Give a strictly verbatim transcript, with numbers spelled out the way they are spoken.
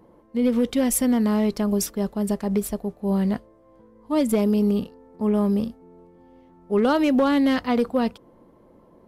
Nilivutiwa sana na wewe tangu siku ya kwanza kabisa kukuona. Huwezi amini, Ulomi. Ulomi bwana alikuwa